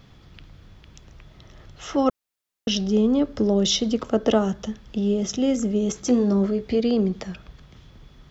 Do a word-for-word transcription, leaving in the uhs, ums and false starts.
формула нахождения площади квадрата если известен новый периметр